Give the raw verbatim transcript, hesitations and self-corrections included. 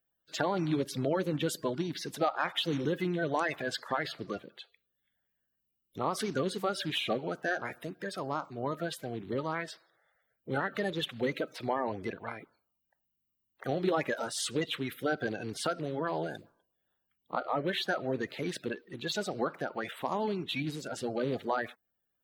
telling you it's more than just beliefs. It's about actually living your life as Christ would live it. And honestly, those of us who struggle with that, and I think there's a lot more of us than we'd realize, we aren't going to just wake up tomorrow and get it right. It won't be like a, a switch we flip and, and suddenly we're all in. I, I wish that were the case, but it, it just doesn't work that way. Following Jesus as a way of life